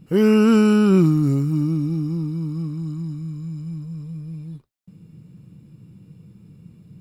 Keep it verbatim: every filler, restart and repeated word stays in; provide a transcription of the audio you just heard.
Ooh.